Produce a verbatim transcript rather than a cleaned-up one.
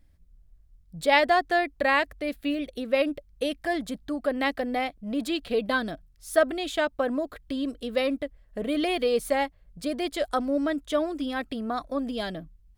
जैदातर ट्रैक ते field event एकल जित्तु कन्नै कन्नै निजी खेढां न, सभनें शा प्रमुख टीम इवेंट रिलेऽ रेस ऐ जेह्‌दे च अमूमन च'ऊं दियां टीमां होंदियां न।